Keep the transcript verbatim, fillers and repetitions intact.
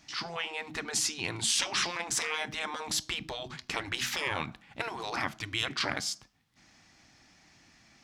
destroying intimacy and social anxiety amongst people can be found and will have to be addressed.